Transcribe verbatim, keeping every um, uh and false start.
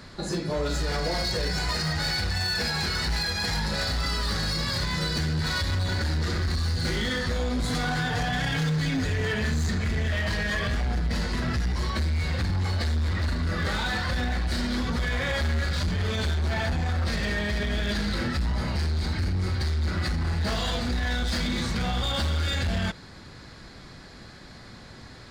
Sing chorus now, watch this. Here comes my happiness again, right back to where it should have been. Cause now she's gone.